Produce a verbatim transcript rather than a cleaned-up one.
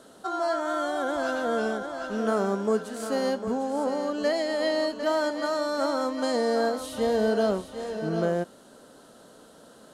ना मुझसे भूलेगा ना मैं अशरफ मैं